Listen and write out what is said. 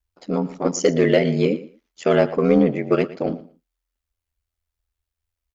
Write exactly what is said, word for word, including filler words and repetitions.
département français de l'Allier, sur la commune du Breton.